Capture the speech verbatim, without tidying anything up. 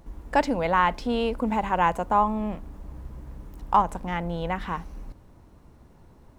ก็ถึงเวลาที่คุณแพรธาราจะต้องออกจากงานนี้นะคะ